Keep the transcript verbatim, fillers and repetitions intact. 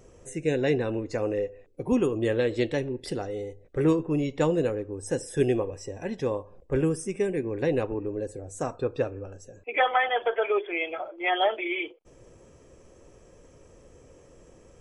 စီကံလိုက်နာမှုအကြောင်းနဲ့အခုလိုအမြန်လန်းရင်တိုက်မှုဖြစ်လာရင်ဘလို့အကူအညီတောင်းနေတာတွေကိုဆက်ဆွေးနွေးမှာပါဆရာအဲ့ဒီတော့ဘလို့စီကံတွေကိုလိုက်နာဖို့လိုမလဲဆိုတာစပြောပြပေးပါလားဆရာစီကံမိုင်းနဲ့ပတ်သက်လို့ဆိုရင်တော့အမြန်လန်းဒီ